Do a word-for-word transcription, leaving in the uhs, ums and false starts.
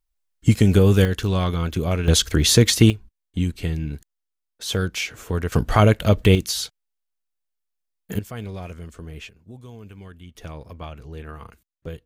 You can go there to log on to Autodesk three sixty. You can search for different product updates and find a lot of information. We'll go into more detail about it later on. But